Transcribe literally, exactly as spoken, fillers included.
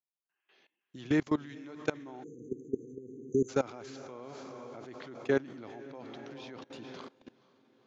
Il évolue notamment au Stade Beaux-Arts Asfort avec lequel il remporte plusieurs titres.